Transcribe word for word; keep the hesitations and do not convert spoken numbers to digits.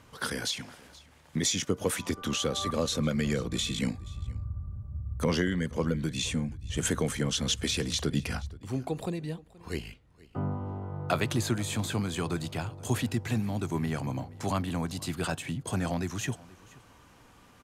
Création. Mais si je peux profiter de tout ça, c'est grâce à ma meilleure décision. Quand j'ai eu mes problèmes d'audition, j'ai fait confiance à un spécialiste Audica. Vous me comprenez bien? Oui. Avec les solutions sur mesure d'Audica, profitez pleinement de vos meilleurs moments. Pour un bilan auditif gratuit, prenez rendez-vous sur